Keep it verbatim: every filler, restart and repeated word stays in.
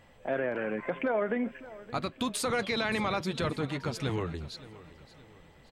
अरे अरे अरे कसले होर्डिंग? आता तूच सगळं केलं आणि मलाच विचारतोय की कसले होर्डिंग?